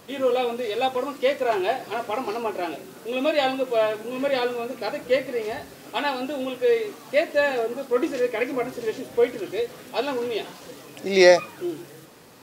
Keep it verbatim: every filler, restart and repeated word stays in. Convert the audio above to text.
ஹீரோலாம் வந்து எல்லா படமும் கேட்குறாங்க, ஆனால் படம் பண்ண மாட்டாங்க. உங்களை மாதிரி ஆளுங்க இப்போ உங்களை மாதிரி ஆளுங்க வந்து கதை கேட்குறீங்க, ஆனால் வந்து உங்களுக்கு கேட்ட வந்து ப்ரொடியூசர் கிடைக்க மாட்டேன்னு சில விஷயம் போயிட்டு இருக்கு. அதெல்லாம் உண்மையா? இல்லையே.